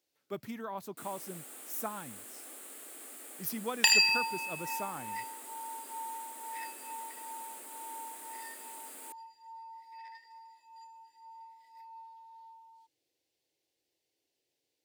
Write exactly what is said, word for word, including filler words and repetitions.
But Peter also calls them signs. You see, what is the purpose of a sign?